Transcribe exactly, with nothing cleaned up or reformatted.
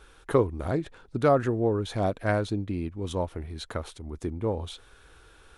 Cold night, the Dodger wore his hat, as, indeed, was often his custom within doors.